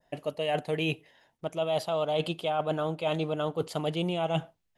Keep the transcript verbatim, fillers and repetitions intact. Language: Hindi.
मेरे को तो यार थोड़ी मतलब ऐसा हो रहा है कि क्या बनाऊं क्या नहीं बनाऊं कुछ समझ ही नहीं आ रहा।